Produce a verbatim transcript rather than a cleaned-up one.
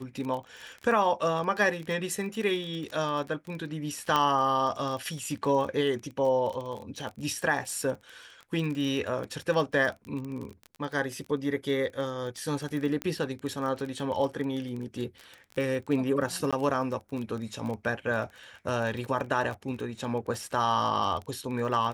ultimo, però uh, magari ne risentirei uh, dal punto di vista uh, fisico e tipo uh, cioè, di stress. Quindi uh, certe volte mh, magari si può dire che uh, ci sono stati degli episodi in cui sono andato diciamo oltre i miei limiti e quindi ora sto Ok. lavorando appunto diciamo per uh, riguardare appunto diciamo questa, questo mio lato.